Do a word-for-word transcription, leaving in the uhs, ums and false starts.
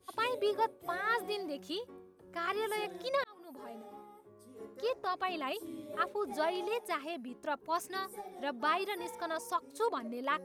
तपाईँ विगत पाँच दिनदेखि कार्यालय किन आउनु भएन? के तपाईँलाई आफू जहिले चाहे भित्र पस्न र बाहिर निस्कन सक्छु भन्ने लाग्छ?